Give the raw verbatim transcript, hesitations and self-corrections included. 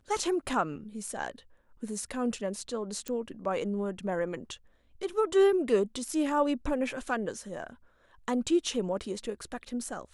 "Let him come," he said, with his countenance still distorted by inward merriment. "It will do him good to see how we punish offenders here, and teach him what he is to expect himself."